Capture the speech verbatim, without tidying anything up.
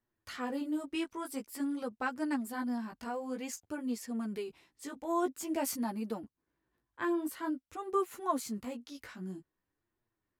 थारैनो बे प्रजेक्टजों लोब्बागोनां जानो हाथाव रिस्कफोरनि सोमोन्दै जोबोद जिंगा सिनानै दं। आं सानफ्रोमबो फुंआव सिनथाय गिखाङो।